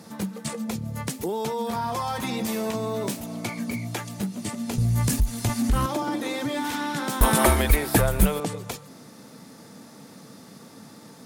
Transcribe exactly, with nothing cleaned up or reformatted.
Oh, I want you. I want you.